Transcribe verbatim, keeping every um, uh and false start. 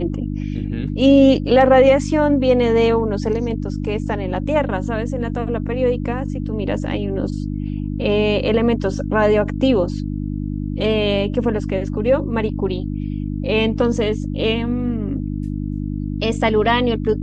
Uh-huh. Y la radiación viene de unos elementos que están en la Tierra, ¿sabes? En la tabla periódica, si tú miras, hay unos eh, elementos radioactivos, eh, que fue los que descubrió Marie Curie. Eh, entonces, eh, está el uranio, el,